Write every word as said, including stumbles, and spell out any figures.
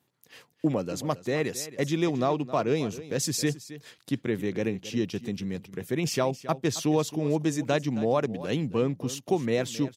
Uma das matérias é de Leonaldo Paranhos, do P S C, que prevê garantia de atendimento preferencial a pessoas com obesidade mórbida em bancos, comércio